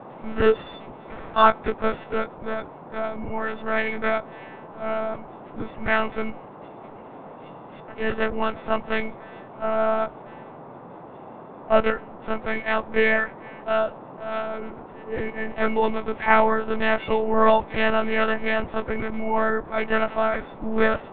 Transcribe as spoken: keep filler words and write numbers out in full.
this octopus that, that uh, Moore is writing about, uh, this mountain. I guess they want something uh, other, something out there, uh, uh, an emblem of the power of the natural world, and on the other hand, something that Moore identifies with.